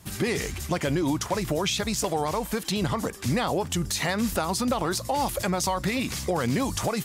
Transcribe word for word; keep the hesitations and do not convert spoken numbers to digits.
Big, like a new twenty-four Chevy Silverado fifteen hundred, now up to ten thousand dollars off M S R P. Or a new twenty